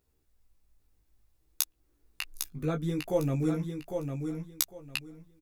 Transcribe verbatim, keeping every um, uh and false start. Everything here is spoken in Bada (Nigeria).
Blabienko namuinu